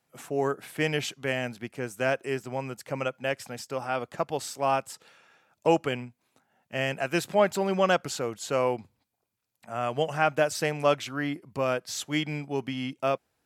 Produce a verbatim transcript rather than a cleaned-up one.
for finish bands, because that is the one that's coming up next, and I still have a couple slots open. And at this point, it's only one episode, so uh, won't have that same luxury, but Sweden will be up